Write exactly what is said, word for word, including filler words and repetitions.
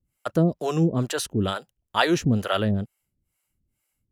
आतां अंदू आमच्या स्कुलांत, आयुश मंत्रालयान